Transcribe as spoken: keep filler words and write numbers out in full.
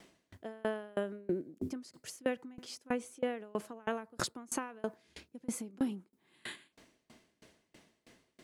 uh, temos que perceber como é que isto vai ser, ou falar lá com o responsável. E eu pensei, bem,